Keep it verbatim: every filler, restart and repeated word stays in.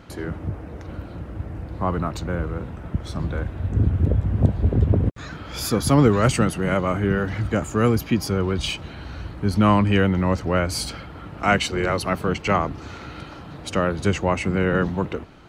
too. Probably not today, but someday. So some of the restaurants we have out here, we've got Forelli's Pizza, which is known here in the Northwest. Actually, that was my first job. Started as a dishwasher there and worked at